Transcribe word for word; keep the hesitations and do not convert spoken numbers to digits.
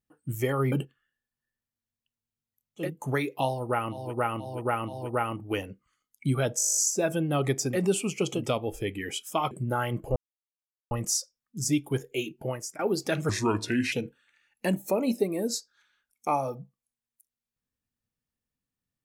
very good. A great all-around, all-around, all-around, all-around win. You had seven Nuggets, in, and this was just a double figures. Fox nine points, Zeke with eight points. That was Denver's rotation. And funny thing is, uh,